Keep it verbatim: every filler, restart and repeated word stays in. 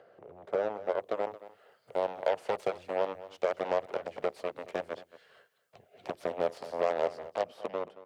in Köln, Herr Obderin, ähm, auch vorzeitig gewonnen, stark gemacht, endlich wieder zurück im Käfig. Gibt's nicht mehr zu sagen, also absolut.